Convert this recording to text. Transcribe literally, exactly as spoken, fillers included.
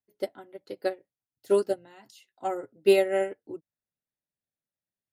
Did The Undertaker throw the match, or Bearer would